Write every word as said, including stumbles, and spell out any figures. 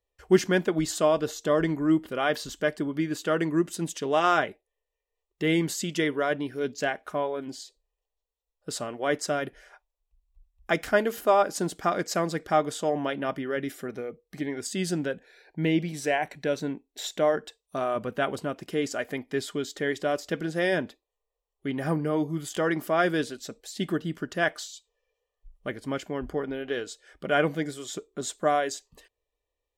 which meant that we saw the starting group that I've suspected would be the starting group since July. Dame, C J Rodney Hood, Zach Collins, Hassan Whiteside. I kind of thought, since Pau, it sounds like Pau Gasol might not be ready for the beginning of the season, that maybe Zach doesn't start, uh, but that was not the case. I think this was Terry Stotts' tip in his hand. We now know who the starting five is. It's a secret he protects, like it's much more important than it is. But I don't think this was a surprise.